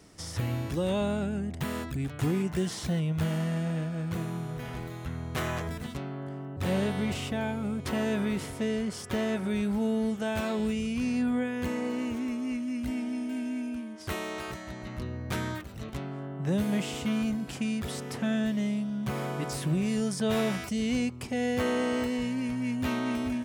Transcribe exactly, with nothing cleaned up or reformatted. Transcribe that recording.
Same blood, we breathe the same air. Every shout, every fist, every wool that we raise, the machine keeps turning its wheels of decay.